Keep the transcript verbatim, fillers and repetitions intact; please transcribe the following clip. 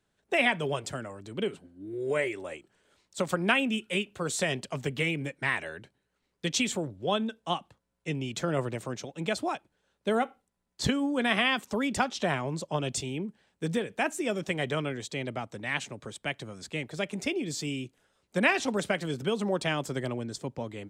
They had the one turnover, dude, but it was way late. So for ninety-eight percent of the game that mattered, the Chiefs were one up in the turnover differential. And guess what? They're up two and a half, three touchdowns on a team that did it. That's the other thing I don't understand about the national perspective of this game, because I continue to see the national perspective is the Bills are more talented, they're going to win this football game.